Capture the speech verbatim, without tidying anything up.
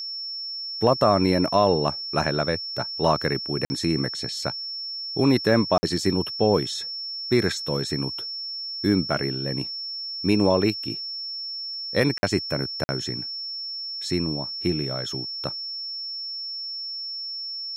Plataanien alla, lähellä vettä, laakeripuiden siimeksessä, uni tempaisi sinut pois, pirstoi sinut, ympärilleni, minua liki. En käsittänyt täysin, sinua hiljaisuutta.